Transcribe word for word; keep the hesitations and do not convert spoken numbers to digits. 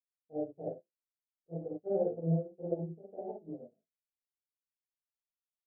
Entonces, entonces, como dice,